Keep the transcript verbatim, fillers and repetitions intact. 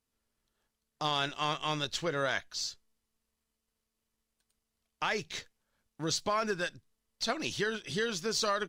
on, on, on the Twitter X. Ike responded that, Tony, here, here's this article.